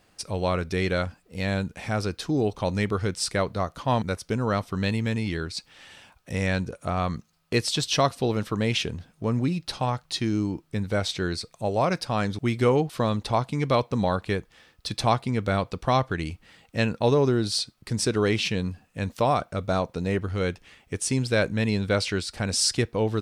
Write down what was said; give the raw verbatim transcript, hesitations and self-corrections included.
a lot of data and has a tool called neighborhood scout dot com that's been around for many, many years. And um, it's just chock full of information. When we talk to investors, a lot of times we go from talking about the market to talking about the property. And although there's consideration and thought about the neighborhood, it seems that many investors kind of skip over